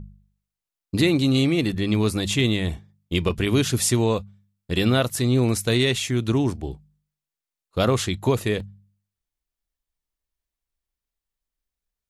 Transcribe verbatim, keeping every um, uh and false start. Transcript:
Деньги не имели для него значения, ибо превыше всего Ренар ценил настоящую дружбу, хороший кофе,